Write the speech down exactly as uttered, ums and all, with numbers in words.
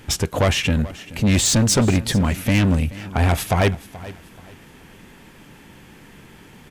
asked a question, can you send somebody to my family? I have five